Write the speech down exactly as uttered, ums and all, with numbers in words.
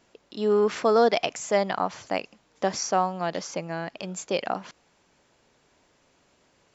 you follow the accent of like the song or the singer instead of